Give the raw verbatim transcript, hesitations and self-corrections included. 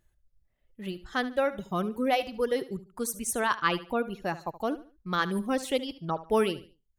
ৰিফাণ্ডৰ ধন ঘূৰাই দিবলৈ উৎকোচ বিচৰা আয়কৰ বিষয়াসকল মানুহৰ শ্ৰেণীত নপৰেই।